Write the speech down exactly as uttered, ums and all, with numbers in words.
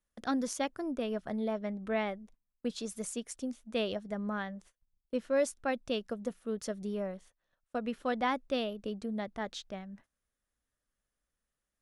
But on the second day of unleavened bread, which is the sixteenth day of the month, they first partake of the fruits of the earth, for before that day they do not touch them.